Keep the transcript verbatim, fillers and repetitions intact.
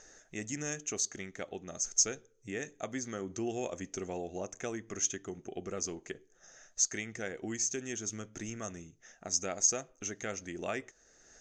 Jediné, čo skrinka od nás chce, je, aby sme ju dlho a vytrvalo hladkali prštekom po obrazovke. Skrinka je uistenie, že sme prijímaní a zdá sa, že každý like